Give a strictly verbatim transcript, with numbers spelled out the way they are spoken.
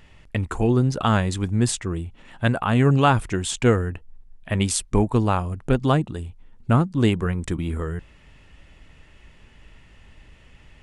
And Colan's eyes with mystery and iron laughter stirred, and he spoke aloud, but lightly, not laboring to be heard.